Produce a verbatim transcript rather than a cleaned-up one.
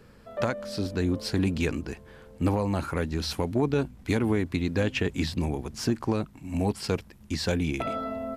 Так создаются легенды. На волнах Радио Свобода первая передача из нового цикла «Моцарт и Сальери».